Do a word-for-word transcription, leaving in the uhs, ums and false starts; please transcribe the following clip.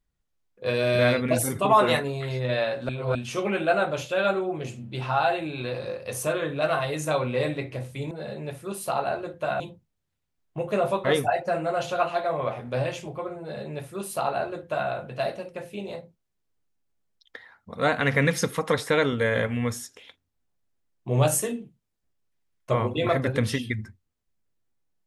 لا، انا آه، بالنسبه بس لي كرة طبعا قدم. يعني آه، لو الشغل اللي انا بشتغله مش بيحقق لي ال- السالري اللي انا عايزها واللي هي اللي تكفيني ان فلوس على الاقل بتاع، ممكن افكر ايوه. ساعتها ان انا اشتغل حاجه ما بحبهاش مقابل ان إن فلوس على الاقل بتاع بتاعتها تكفيني يعني. والله انا كان نفسي في فتره اشتغل آه، ممثل. ممثل؟ طب اه، وليه ما بحب التمثيل ابتديتش؟ جدا.